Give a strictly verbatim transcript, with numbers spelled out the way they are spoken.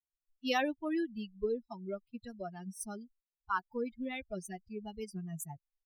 ইয়াৰ উপৰিও ডিগবৈৰ সংৰক্ষিত বনাঞ্চল পাকৈঢোঁৰাৰ প্ৰজাতিৰ বাবে জনাজাত।